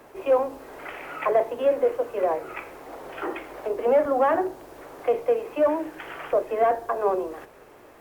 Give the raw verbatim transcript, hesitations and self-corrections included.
A las siguientes sociedades. En primer lugar, Gestevisión, sociedad anónima.